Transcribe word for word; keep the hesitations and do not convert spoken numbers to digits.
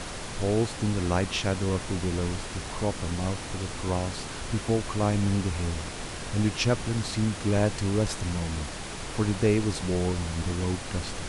paused in the light shadow of the willows to crop a mouthful of grass before climbing the hill, and the chaplain seemed glad to rest a moment, for the day was warm and the road dusty.